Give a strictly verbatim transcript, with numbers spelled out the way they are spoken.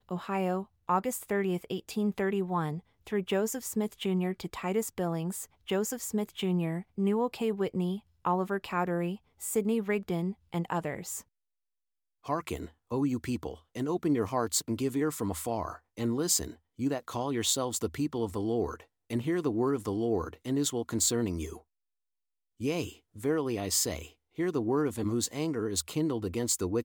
Ohio, August thirtieth, eighteen thirty-one, through Joseph Smith Junior to Titus Billings, Joseph Smith Junior, Newell K. Whitney, Oliver Cowdery, Sidney Rigdon, and others. Hearken, O you people, and open your hearts and give ear from afar, and listen, you that call yourselves the people of the Lord, and hear the word of the Lord and his will concerning you. Yea, verily I say, hear the word of him whose anger is kindled against the wicked